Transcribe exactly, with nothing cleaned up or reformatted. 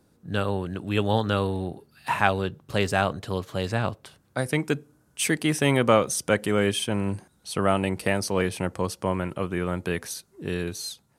know. We won't know how it plays out until it plays out. I think the tricky thing about speculation surrounding cancellation or postponement of the Olympics is